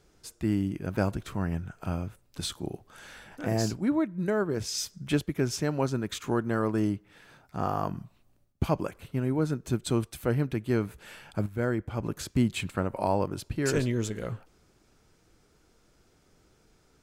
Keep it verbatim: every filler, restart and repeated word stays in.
the valedictorian of the school. Nice. And we were nervous just because Sam wasn't extraordinarily um, public. You know, he wasn't, to, so for him to give a very public speech in front of all of his peers. Ten years ago.